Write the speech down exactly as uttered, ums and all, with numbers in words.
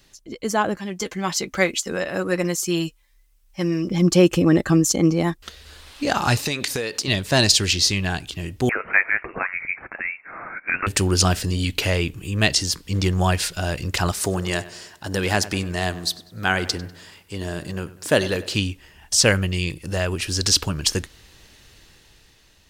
Is that the kind of diplomatic approach that we're, we're going to see him him taking when it comes to India? Yeah, I think that, you know, in fairness to Rishi Sunak, you know, born, lived all his life in the U K. He met his Indian wife uh, in California, and though he has been there and was married in in a in a fairly low key ceremony there, which was a disappointment to the